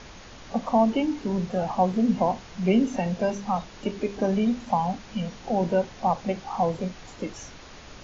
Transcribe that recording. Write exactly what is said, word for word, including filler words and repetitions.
According to the Housing Board, bin centres are typically found in older public housing estates.